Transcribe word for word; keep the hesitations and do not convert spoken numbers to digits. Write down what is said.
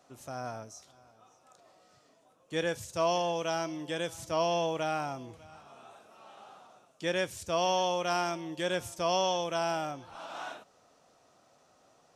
الفضل. گرفتارم گرفتارم گرفتارم گرفتارم